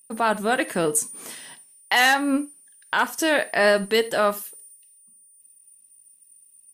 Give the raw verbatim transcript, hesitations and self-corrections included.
about verticals. Um, after a bit of